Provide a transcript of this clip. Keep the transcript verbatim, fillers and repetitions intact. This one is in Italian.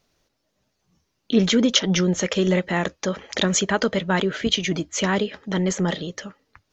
Il giudice aggiunse che il reperto, transitato per vari uffici giudiziari, venne smarrito.